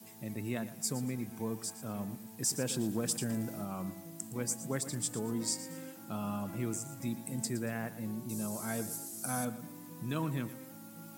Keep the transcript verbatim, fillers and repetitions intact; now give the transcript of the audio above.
and he had so many books, um, especially Western um, West, Western stories. Um, he was deep into that, and you know, I've I've known him